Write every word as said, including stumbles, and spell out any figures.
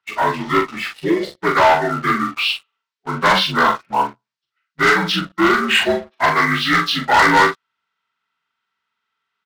also wirklich Hochbegabung Deluxe. Und das merkt man. Während sie Bögen schrubbt, analysiert sie Beileid